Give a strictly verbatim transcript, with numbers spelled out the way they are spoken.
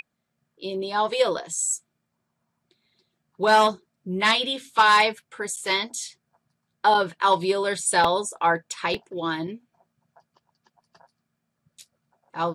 in the alveolus? Well, ninety-five percent of alveolar cells are type one.